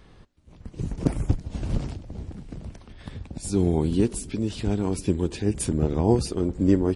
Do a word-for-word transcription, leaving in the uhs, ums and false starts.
So, jetzt bin ich gerade aus dem Hotelzimmer raus und nehme euch